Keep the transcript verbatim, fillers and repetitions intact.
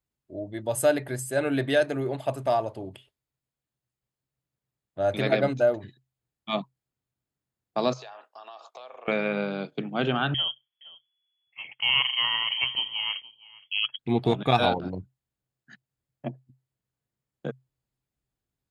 وبيبصها لكريستيانو اللي بيعدل ويقوم حاططها على طول. لا فهتبقى جامد. جامده قوي. اه خلاص يا عم، انا هختار آه، في المهاجم عندي متوقعها والله.